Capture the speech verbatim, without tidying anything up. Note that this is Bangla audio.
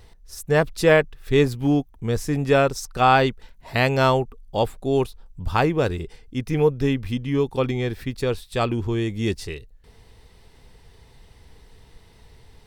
Snapchat, Facebook, Messenger, Skype, hangout, of course ভাইবারে ইতিমধ্যেই ভিডিও কলিংয়ের ফিচার্স চালু হয়ে গিয়েছে